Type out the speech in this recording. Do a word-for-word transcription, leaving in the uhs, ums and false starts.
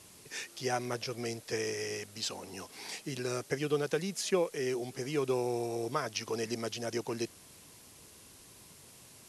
chi ha maggiormente bisogno. Il periodo natalizio è un periodo magico nell'immaginario collettivo.